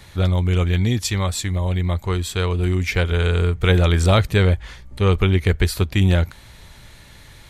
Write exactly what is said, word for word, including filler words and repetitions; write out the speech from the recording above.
Dan umirovljenicima, svima onima koji su evo do jučer predali zahtjeve, to je otprilike petstotinjak